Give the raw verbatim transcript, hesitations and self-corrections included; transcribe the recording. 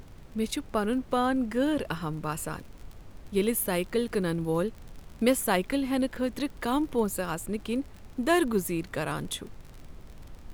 مےٚ چھ پنن پان غیر اہم باسان ییٚلہ سایکل کٕنن وول مےٚ سایکل ہٮ۪نہٕ خٲطرٕ کم پونٛسہٕ آسنہٕ کنۍ درگٔزیر کران چھ۔